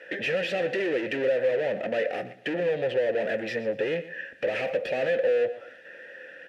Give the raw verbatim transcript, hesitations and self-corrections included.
Do you know, just have a day where you do whatever I want. I'm like, I'm doing almost what I want every single day, but I have to plan it, or